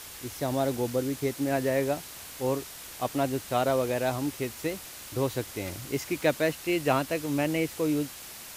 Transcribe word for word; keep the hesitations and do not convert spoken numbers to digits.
इससे हमारा गोबर भी खेत में आ जाएगा और अपना जो चारा वगैरह हम खेत से ढो सकते हैं। इसकी कैपेसिटी जहाँ तक मैंने इसको यूज